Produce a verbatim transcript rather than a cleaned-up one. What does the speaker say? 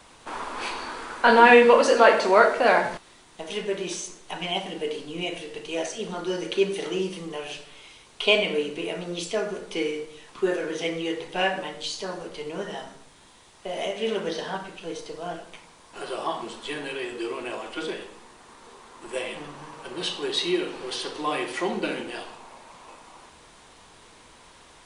And now, what was it like to work there? Everybody's, I mean, everybody knew everybody else, even although they came for leave and there's Kennyway, but I mean, you still got to, whoever was in your department, you still got to know them. Uh, it really was a happy place to work. As it happens, generated their own electricity then, mm-hmm. and this place here was supplied from down there.